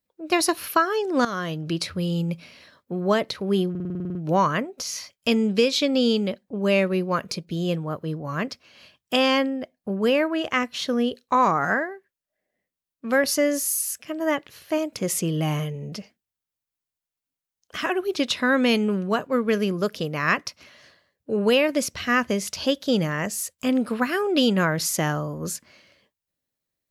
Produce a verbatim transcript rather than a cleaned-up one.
there's a fine line between what we want, envisioning where we want to be and what we want, and where we actually are versus kind of that fantasy land. How do we determine what we're really looking at, where this path is taking us, and grounding ourselves